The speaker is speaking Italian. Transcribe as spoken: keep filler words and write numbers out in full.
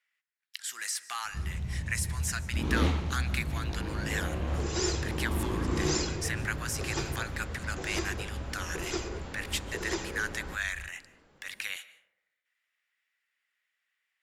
sulle spalle responsabilità anche quando non le hanno, perché a volte sembra quasi che non valga più la pena di lottare per determinate guerre, perché